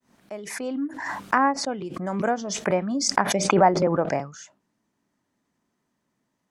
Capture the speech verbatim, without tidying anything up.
El film ha assolit nombrosos premis a festivals europeus.